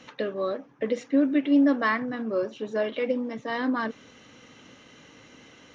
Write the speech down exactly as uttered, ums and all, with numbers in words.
Afterward, a dispute between the band members resulted in Messiah Marvel's